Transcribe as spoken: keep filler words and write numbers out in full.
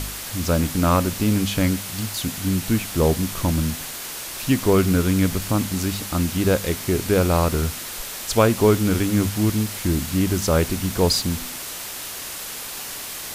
kann seine Gnade denen schenkt, die zu ihm durch Glauben kommen. Vier goldene Ringe befanden sich an jeder Ecke der Lade. Zwei goldene Ringe wurden für jede Seite gegossen.